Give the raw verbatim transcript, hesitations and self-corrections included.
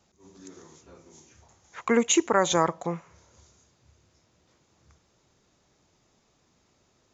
включи прожарку